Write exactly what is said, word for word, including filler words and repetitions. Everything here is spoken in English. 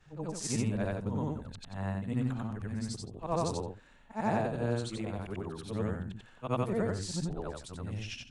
in at the moment an incomprehensible puzzle, as we afterwards learned, of a very simple explanation.